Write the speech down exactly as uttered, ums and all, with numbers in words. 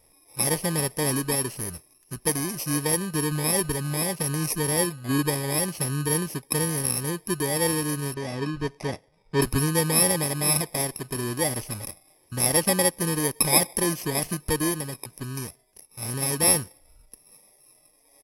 அரச மரத்தை வழிபாடு செய்யணும். இப்படி சிவன், திருமால், பிரம்மா, சனீஸ்வரர், குரு பகவான், சந்திரன், சுக்கிரன் என அனைத்து தேவர்களினுடைய அருள் பெற்ற ஒரு புனிதமான மரமாக பார்க்கப்படுவது அரச மரம். இந்த அரச மரத்தினுடைய காற்றை சுவாசிப்பது நமக்கு புண்ணியம். அதனால்தான்